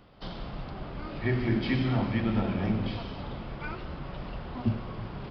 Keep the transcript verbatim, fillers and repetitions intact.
refletido na vida da gente.